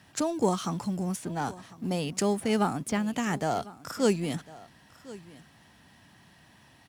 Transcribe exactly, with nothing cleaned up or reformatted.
中国航空公司呢，每周飞往加拿大的客运。